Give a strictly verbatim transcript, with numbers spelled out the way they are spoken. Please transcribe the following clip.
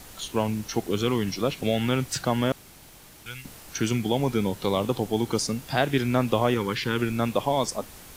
Marcus Brown çok özel oyuncular ama onların tıkanmaya çözüm bulamadığı noktalarda Papaloucas'ın her birinden daha yavaş, her birinden daha az